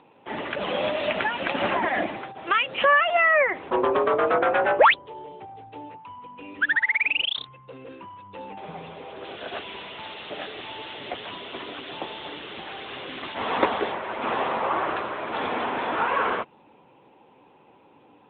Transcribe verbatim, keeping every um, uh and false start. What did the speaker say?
My tire!